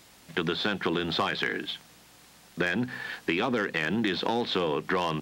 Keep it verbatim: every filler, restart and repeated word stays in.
to the central incisors. Then the other end is also drawn